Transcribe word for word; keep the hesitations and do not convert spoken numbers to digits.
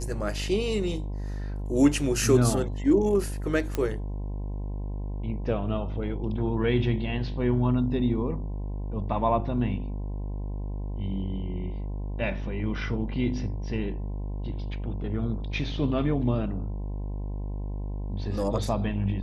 the Machine, o último show não. do Sonic Youth, como é que foi? Então, não, foi o do Rage Against foi um ano anterior, eu tava lá também. E é, foi o show que, cê, cê, que, que tipo, teve um tsunami humano. Não sei se você ficou sabendo disso.